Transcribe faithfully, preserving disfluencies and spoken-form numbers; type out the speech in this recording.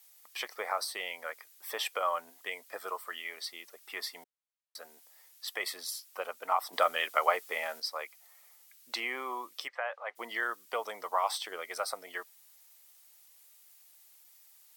particularly how seeing like Fishbone being pivotal for you to see like P O C and spaces that have been often dominated by white bands, like, do you keep that, like, when you're building the roster, like, is that something you're